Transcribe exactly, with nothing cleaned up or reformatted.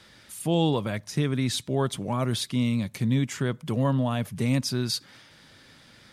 full of activities, sports, water skiing, a canoe trip, dorm life, dances.